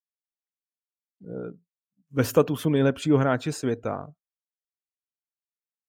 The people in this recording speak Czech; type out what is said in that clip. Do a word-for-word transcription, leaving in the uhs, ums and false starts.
ve statusu nejlepšího hráče světa.